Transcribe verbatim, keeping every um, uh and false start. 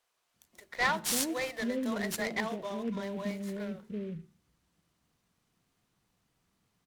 The The crowd crowd swayed a swayed little a as I little as I elbowed my elbowed way my way through. through.